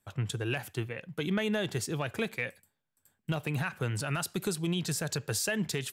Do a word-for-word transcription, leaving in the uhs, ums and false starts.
button to the left of it. But you may notice if I click it, nothing happens, and that's because we need to set a percentage